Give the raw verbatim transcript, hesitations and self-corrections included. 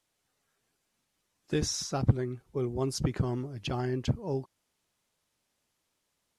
This sapling will once become a giant oak.